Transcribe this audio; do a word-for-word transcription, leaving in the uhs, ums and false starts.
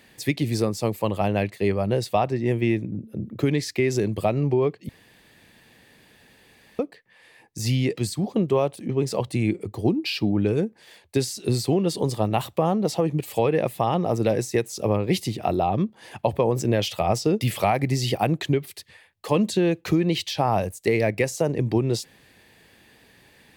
Das ist wirklich wie so ein Song von Reinhard Grebe. Ne? Es wartet irgendwie ein Königskäse in Brandenburg. Sie besuchen dort übrigens auch die Grundschule des Sohnes unserer Nachbarn. Das habe ich mit Freude erfahren. Also da ist jetzt aber richtig Alarm, auch bei uns in der Straße. Die Frage, die sich anknüpft, konnte König Charles, der ja gestern im Bundes